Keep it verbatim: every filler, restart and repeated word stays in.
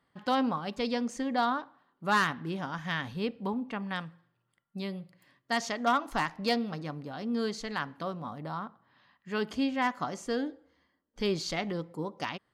tôi mọi cho dân xứ đó và bị họ hà hiếp bốn trăm năm. Nhưng ta sẽ đoán phạt dân mà dòng dõi ngươi sẽ làm tôi mọi đó. Rồi khi ra khỏi xứ thì sẽ được của cải